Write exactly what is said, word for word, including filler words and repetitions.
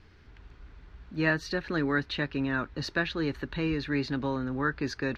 Yeah, it's definitely worth checking out, especially if the pay is reasonable and the work is good